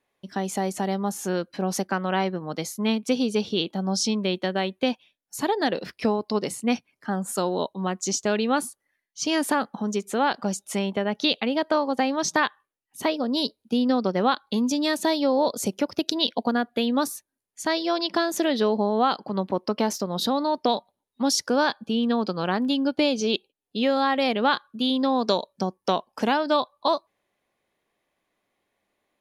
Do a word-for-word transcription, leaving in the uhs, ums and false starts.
開催されますプロセカのライブもですね、ぜひぜひ楽しんでいただいて、さらなる布教とですね、感想をお待ちしております。しんやさん、本日はご出演いただきありがとうございました。最後に D ノードではエンジニア採用を積極的に行っています。採用に関する情報はこのポッドキャストのショーノート、もしくは D ノードのランディングページ、ユーアールエル は ディーノードドットクラウド を